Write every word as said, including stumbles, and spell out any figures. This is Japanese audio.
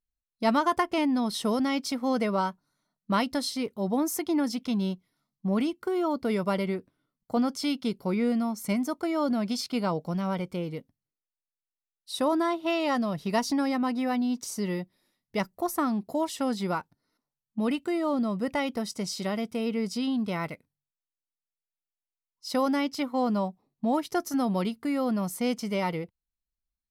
山形県の庄内地方では、毎年お盆過ぎの時期に森供養と呼ばれるこの地域固有の先祖供養の儀式が行われている。庄内平野の東の山際に位置する白虎山高勝寺は、森供養の舞台として知られている寺院である。庄内地方のもう一つの森供養の聖地である